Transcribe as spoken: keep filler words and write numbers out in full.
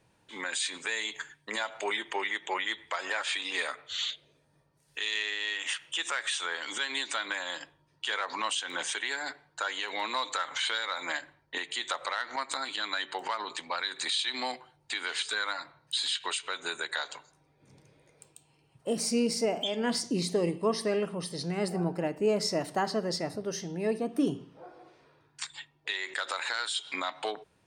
με συνδέει μια πολύ πολύ πολύ παλιά φιλία. Ε, κοίταξτε, δεν ήταν κεραυνός εν αιθρία, τα γεγονότα φέρανε εκεί τα πράγματα για να υποβάλω την παραίτησή μου τη Δευτέρα στις είκοσι πέντε Δεκάτου. Εσύ είσαι ένας ιστορικός τέλεχος της Νέας Δημοκρατίας, φτάσατε σε αυτό το σημείο, γιατί? Ε, καταρχάς να πω